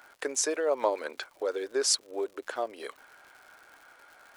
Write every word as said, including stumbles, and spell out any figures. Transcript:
Consider a moment whether this would become you.